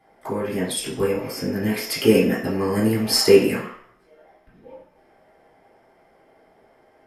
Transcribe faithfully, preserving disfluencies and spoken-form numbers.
scored against Wales in the next game at the Millennium Stadium.